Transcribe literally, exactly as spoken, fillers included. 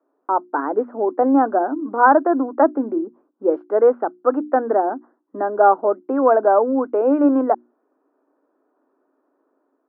ಆ ಪ್ಯಾರಿಸ್ ಹೋಟೆಲ್ನ್ಯಾಗ ಭಾರತದ ಊಟ ತಿಂಡಿ ಎಷ್ಟರೇ ಸಪ್ಪಗಿತ್ತಂದ್ರ ನಂಗ ಹೊಟ್ಟಿ ಒಳಗ ಊಟೇ ಇಳಿನಿಲ್ಲ.